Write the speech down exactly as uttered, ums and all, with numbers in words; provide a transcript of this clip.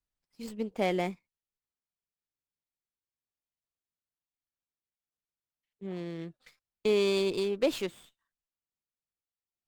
yüz bin T L. Hmm. Ee, beş yüz.